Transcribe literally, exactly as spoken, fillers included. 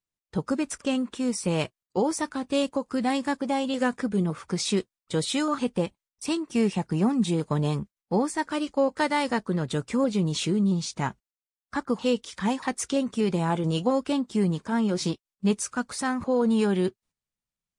特別研究生、大阪帝国大学大理学部の副手、助手を経て、せんきゅうひゃくよんじゅうごねん、大阪理工科大学の助教授に就任した。核兵器開発研究であるに号研究に関与し、熱拡散砲による